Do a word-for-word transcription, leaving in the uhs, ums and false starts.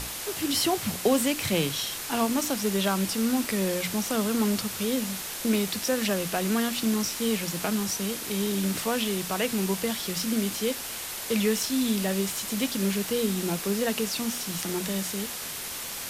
Impulsion pour oser créer. Alors moi, ça faisait déjà un petit moment que je pensais à ouvrir mon entreprise, mais toute seule, j'avais pas les moyens financiers, je n'osais pas me lancer. Et une fois, j'ai parlé avec mon beau-père qui est aussi du métier, et lui aussi, il avait cette idée qui me jetait, et il m'a posé la question si ça m'intéressait.